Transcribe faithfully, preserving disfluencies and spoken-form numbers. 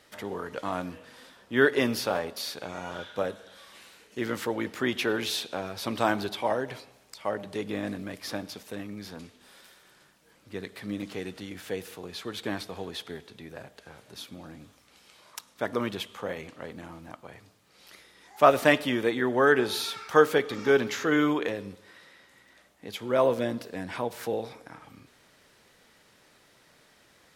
afterward on your insights. Uh, but even for we preachers, uh, sometimes it's hard. It's hard to dig in and make sense of things and get it communicated to you faithfully. So we're just going to ask the Holy Spirit to do that uh, this morning. In fact, let me just pray right now in that way. Father, thank you that your word is perfect and good and true, and it's relevant and helpful. Um,